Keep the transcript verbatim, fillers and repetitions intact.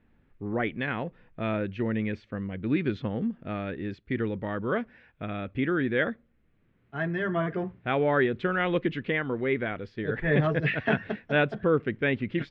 Right now, uh, joining us from, I believe, his home uh, is Peter LaBarbera. Uh, Peter, are you there? I'm there, Michael. How are you? Turn around, look at your camera, wave at us here. Okay, how's that? That's perfect. Thank you. Keep